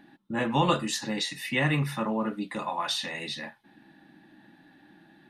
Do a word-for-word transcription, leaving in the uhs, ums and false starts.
Wy wolle ús reservearring foar oare wike ôfseize.